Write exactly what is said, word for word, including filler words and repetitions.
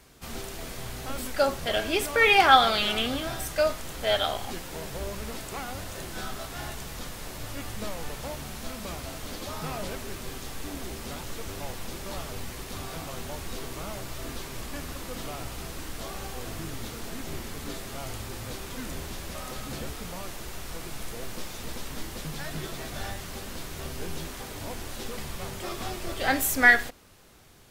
Let's go Fiddle. He's pretty Halloweeny. Let's go Fiddle. I'm smart.